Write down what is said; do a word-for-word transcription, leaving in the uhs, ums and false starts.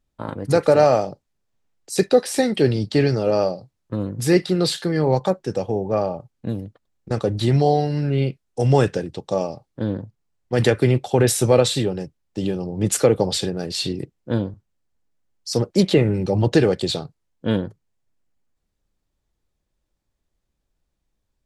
あー、めちゃだくちゃ。から、せっかく選挙に行けるなら、うん。税金の仕組みを分かってた方が、うん。なんか疑問に思えたりとか、うん。まあ逆にこれ素晴らしいよねっていうのも見つかるかもしれないし、うん。その意見が持てるわけじゃん。うん。